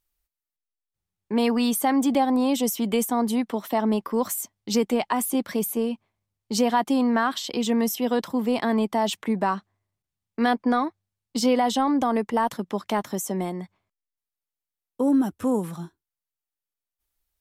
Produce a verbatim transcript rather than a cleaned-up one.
Mais oui, samedi dernier, je suis descendue pour faire mes courses. J'étais assez pressée. J'ai raté une marche et je me suis retrouvée un étage plus bas. Maintenant, j'ai la jambe dans le plâtre pour quatre semaines. Oh, ma pauvre!